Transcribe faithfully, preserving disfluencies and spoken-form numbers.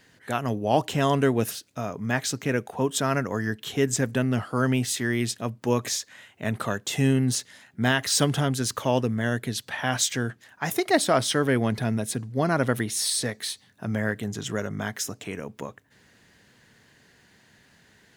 gotten a wall calendar with uh, Max Lucado quotes on it, or your kids have done the Hermie series of books and cartoons. Max sometimes is called America's pastor. I think I saw a survey one time that said one out of every six Americans has read a Max Lucado book.